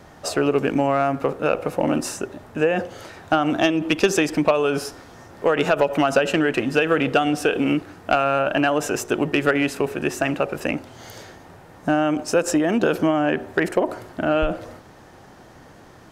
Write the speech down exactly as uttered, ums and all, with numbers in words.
a little bit more um, uh, performance there. Um, and because these compilers already have optimization routines, they've already done certain uh, analysis that would be very useful for this same type of thing. Um, so that's the end of my brief talk. Uh,